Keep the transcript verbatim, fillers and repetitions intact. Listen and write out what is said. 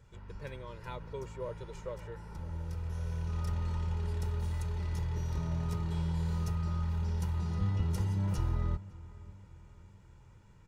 depending on how close you are to the structure.